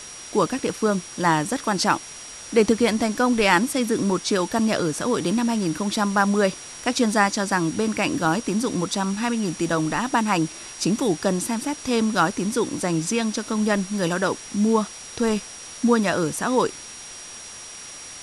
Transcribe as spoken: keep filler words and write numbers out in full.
của các địa phương là rất quan trọng. Để thực hiện thành công đề án xây dựng một triệu căn nhà ở xã hội đến năm hai nghìn không trăm ba mươi, các chuyên gia cho rằng bên cạnh gói tín dụng một trăm hai mươi nghìn tỷ đồng đã ban hành, chính phủ cần xem xét thêm gói tín dụng dành riêng cho công nhân, người lao động mua, thuê, mua nhà ở xã hội.